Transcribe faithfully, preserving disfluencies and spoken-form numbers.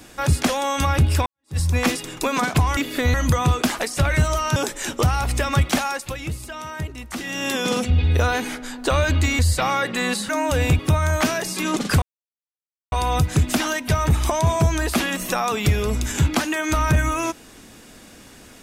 I stole my consciousness when my arm pin broke. I started laughing, laughed at my cast, but you signed it too. Yeah, dug beside this, don't wake unless you call. Feel like I'm homeless without you.